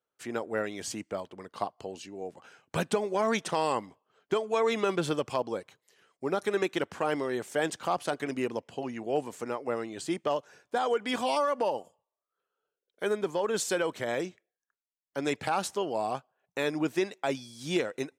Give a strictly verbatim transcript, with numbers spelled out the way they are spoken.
if you're not wearing your seatbelt when a cop pulls you over. But don't worry, Tom. Don't worry, members of the public. We're not going to make it a primary offense. Cops aren't going to be able to pull you over for not wearing your seatbelt. That would be horrible. And then the voters said, okay, and they passed the law, and within a year, in